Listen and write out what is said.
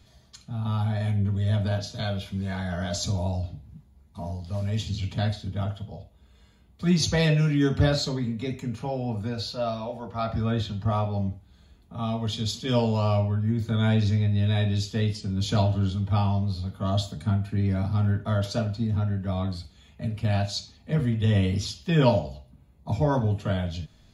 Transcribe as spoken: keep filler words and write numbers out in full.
Uh, and we have that status from the I R S, so all, all donations are tax deductible. Please spay and neuter your pets so we can get control of this uh, overpopulation problem, uh, which is still, uh, we're euthanizing in the United States in the shelters and pounds across the country, one hundred, or seventeen hundred dogs and cats every day. Still a horrible tragedy.